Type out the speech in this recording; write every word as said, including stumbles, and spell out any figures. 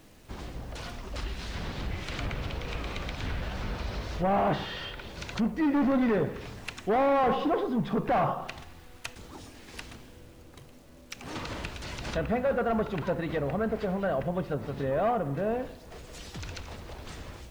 와, 씨, 극딜 대전이네. 와, 힐 없었으면 졌다. 자, 팬가드 다들 한 번씩 좀 부탁드릴게요. 화면 터치 상단에 업 한 번씩 부탁드려요, 여러분들.